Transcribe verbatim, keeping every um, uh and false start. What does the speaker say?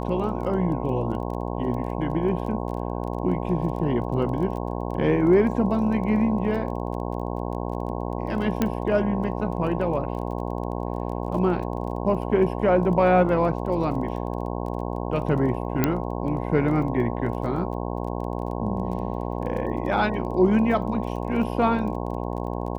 kalan ön yüz olanı diye düşünebilirsin. Bu iki seçeneği yapılabilir. E, veri tabanına gelince M S S Q L bilmekte fayda var. Ama PostgreSQL'de bayağı revaçta olan bir database türü. Onu söylemem gerekiyor sana. Ee, yani oyun yapmak istiyorsan